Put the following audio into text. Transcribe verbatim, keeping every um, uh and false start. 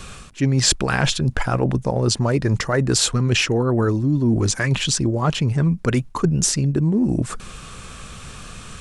Jimmy splashed and paddled with all his might and tried to swim ashore where Lulu was anxiously watching him, but he couldn't seem to move.